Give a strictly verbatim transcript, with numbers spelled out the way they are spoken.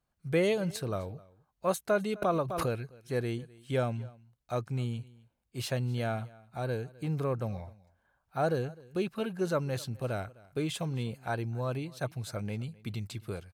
बे ओनसोलाव अष्टादिक्पालकफोर जेरै यम, अग्नि, ईशान्या आरो इन्द्र दङ, आरो बैफोर गोजाम नेरसोनफोरा बै समनि आरिमुआरि जाफुंसारनायनि बिदिन्थिफोर।